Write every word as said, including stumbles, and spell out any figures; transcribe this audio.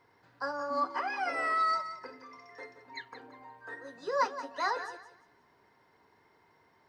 Oh, Earl! Would you like to go to...